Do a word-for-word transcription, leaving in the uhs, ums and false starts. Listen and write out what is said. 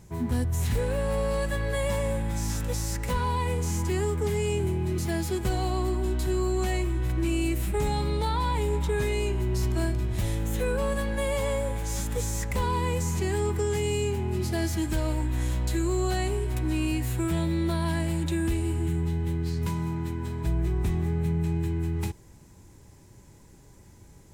But through the mist, the sky still gleams, as though to wake me from my dreams. But through the mist, the sky still gleams, as though to wake me from my dreams.